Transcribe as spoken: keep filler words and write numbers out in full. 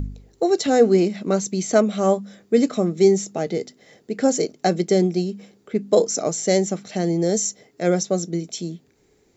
Over time, we must be somehow really convinced by it, because it evidently cripples our sense of cleanliness and responsibility.